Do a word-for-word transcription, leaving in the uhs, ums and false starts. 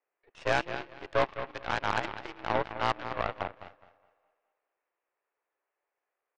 Tscherny jedoch mit einer einzigen Ausnahme nur ersetzt.